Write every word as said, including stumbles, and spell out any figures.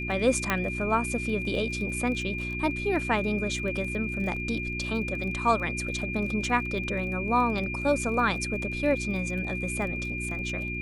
By this time, the philosophy of the eighteenth century had purified English Whiggism from that deep taint of intolerance which had been contracted during a long and close alliance with the Puritanism of the seventeenth century.